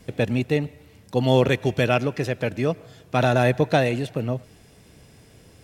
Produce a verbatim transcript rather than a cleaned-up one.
que permiten como recuperar lo que se perdió. Para la época de ellos, pues no.